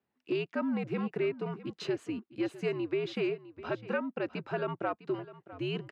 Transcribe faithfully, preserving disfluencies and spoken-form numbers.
एकं निधिं क्रेतुम् इच्छसि यस्य निवेशे भद्रं प्रतिफलं प्राप्तुं